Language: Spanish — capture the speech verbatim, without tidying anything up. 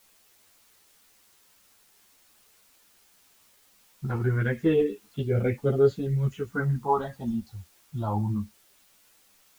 La primera que, que yo recuerdo así mucho fue Mi Pobre Angelito, la uno.